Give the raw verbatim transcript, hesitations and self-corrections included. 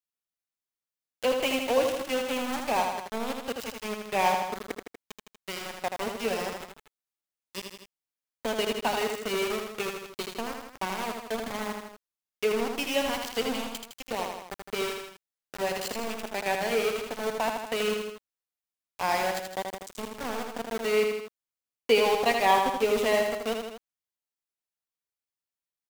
Eu tenho, hoje eu tenho uma gata. Antes eu tive um gato que tinha catorze anos. E quando ele faleceu, eu fiquei tão mal, tão mal. Eu não queria mais ter nenhum tipo de gato, porque eu era extremamente apegada a ele. Quando eu passei, aí eu acho que tinha cinco anos para poder ter outra gata, que hoje é essa que eu